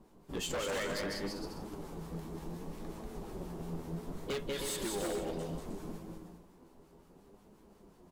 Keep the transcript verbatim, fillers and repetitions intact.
Destroy the Ip Stool.